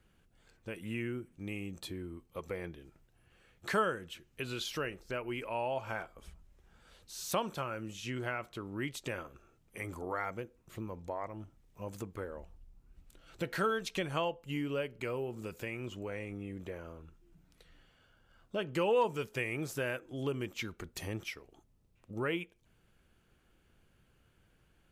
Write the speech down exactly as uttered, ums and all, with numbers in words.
that you need to abandon. Courage is a strength that we all have. Sometimes you have to reach down and grab it from the bottom of the barrel. The courage can help you let go of the things weighing you down. Let go of the things that limit your potential. Rate